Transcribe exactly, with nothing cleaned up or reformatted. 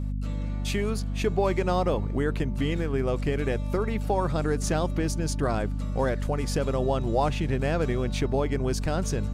Choose Sheboygan Auto. We're conveniently located at thirty-four hundred South Business Drive or at twenty-seven oh one Washington Avenue in Sheboygan, Wisconsin.